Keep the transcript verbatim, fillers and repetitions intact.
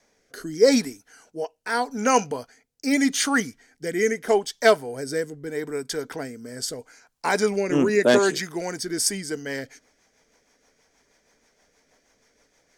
creating will outnumber any tree that any coach ever has ever been able to, to acclaim, man. So I just want to mm, re-encourage you. you going into this season, man.